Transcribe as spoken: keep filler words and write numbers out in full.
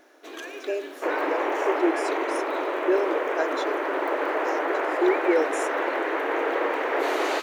Teams of young producers Bill McCutcheon and Fu Wilson.